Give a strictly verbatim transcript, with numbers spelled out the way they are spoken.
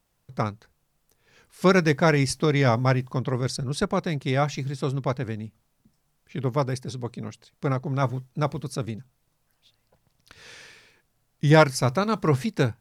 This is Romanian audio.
important, fără de care istoria marit controversă nu se poate încheia și Hristos nu poate veni. Și dovada este sub ochii noștri. Până acum n-a, avut, n-a putut să vină. Iar Satana profită